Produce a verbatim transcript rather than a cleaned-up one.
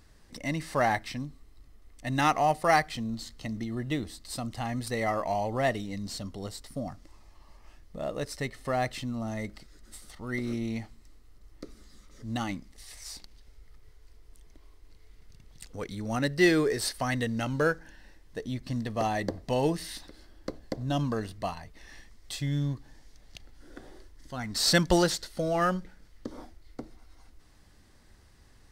any fraction, and not all fractions can be reduced. Sometimes they are already in simplest form. But let's take a fraction like three ninths. What you want to do is find a number that you can divide both numbers by. To find simplest form,